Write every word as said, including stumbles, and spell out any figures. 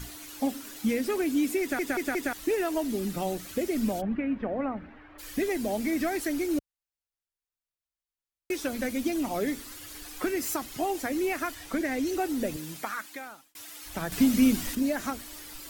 哦，耶穌嘅意思就就就呢兩個門徒，你哋忘記咗啦，你哋忘記咗喺聖經上帝嘅應許，佢哋 suppose 喺呢一刻，佢哋係應該明白噶，但係偏偏呢一刻